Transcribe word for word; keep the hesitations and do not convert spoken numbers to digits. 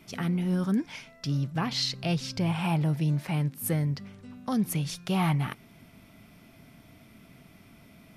anhören, die waschechte Halloween-Fans sind und sich gerne